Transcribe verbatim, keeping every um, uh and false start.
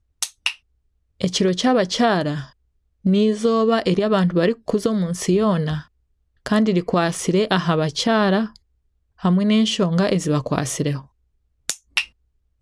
Ekiro ky'abakyara n'eizooba eri abantu barikukuza omu nsi yoona kandi rikwasire aha bakyara hamwe n'enshonga ezibakwasireho.